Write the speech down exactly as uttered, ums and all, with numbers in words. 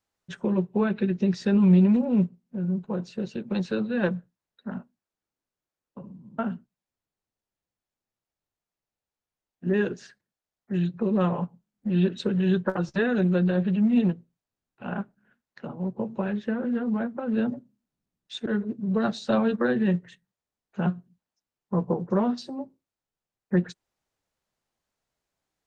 A gente colocou é que ele tem que ser no mínimo um, mas não pode ser a sequência zero. Tá? Ah. Beleza? Digitou lá, ó. Se eu digitar zero, ele vai dar F de mínimo. Tá? Então, o Copilot já, já vai fazendo o braçal aí para a gente. Tá? Vamos para o próximo.